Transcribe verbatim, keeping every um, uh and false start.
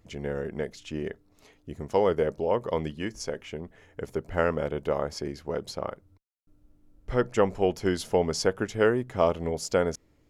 Janeiro next year. You can follow their blog on the youth section of the Parramatta Diocese website. Pope John Paul the Second's former secretary, Cardinal Stanislas